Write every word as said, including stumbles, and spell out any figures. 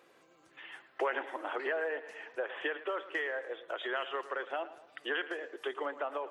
Bueno, había de, de cierto es que ha sido una sorpresa. Yo siempre estoy comentando